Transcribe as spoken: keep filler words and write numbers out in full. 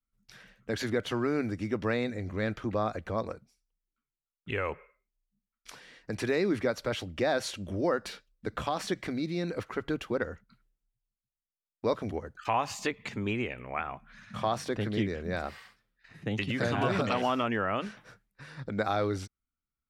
Next, we've got Tarun, the Giga Brain, and Grand Poobah at Gauntlet. Yo. And today we've got special guest, Gwart, the caustic comedian of crypto Twitter. Welcome, Gwart. Caustic comedian. Wow. Caustic Thank comedian. You. Yeah. Thank Did you, you come up with that one on your own? And I was